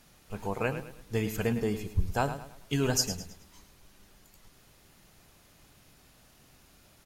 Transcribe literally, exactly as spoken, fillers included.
Recorrer de diferente dificultad y duración.